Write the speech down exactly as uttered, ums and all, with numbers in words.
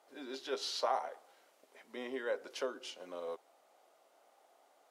It's just side. Being here at the church and uh,